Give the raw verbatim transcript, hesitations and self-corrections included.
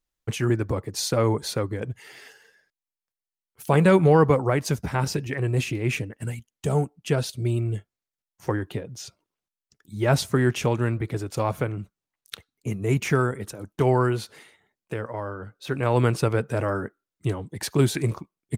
want you to read the book. It's so, so good. Find out more about rites of passage and initiation. And I don't just mean for your kids. Yes, for your children, because it's often in nature, it's outdoors. There are certain elements of it that are, you know, exclusive, inc-